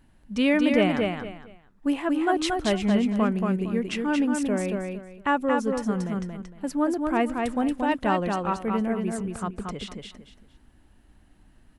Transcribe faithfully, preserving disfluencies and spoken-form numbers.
Dear, Dear Madame, Madame, we have we much have pleasure in informing you that your charming story, Averil's Atonement, Atonement, has won the prize of twenty-five dollars offered in our recent competition.